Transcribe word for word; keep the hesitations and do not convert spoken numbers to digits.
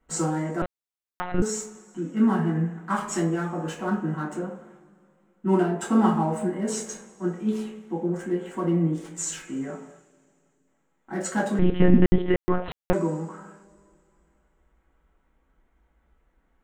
sei, dass die immerhin achtzehn Jahre bestanden hatte, nun ein Trümmerhaufen ist und ich beruflich vor dem Nichts stehe. Als Katholikin bin ich der Überzeugung,